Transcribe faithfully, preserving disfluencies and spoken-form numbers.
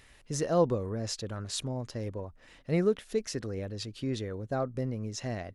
His elbow rested on a small table, and he looked fixedly at his accuser without bending his head.